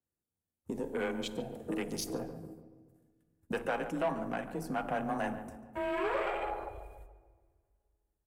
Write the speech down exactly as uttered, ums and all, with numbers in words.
I det øverste registeret. Dette er et landemerke som er permanent.